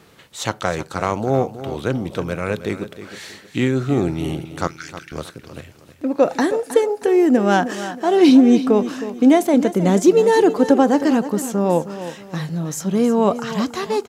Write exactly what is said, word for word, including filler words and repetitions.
社会からも当然認められていくというふうに考えておりますけどね。でもこう安全というのはある意味こう皆さんにとって馴染みのある言葉だからこそあのそれを改め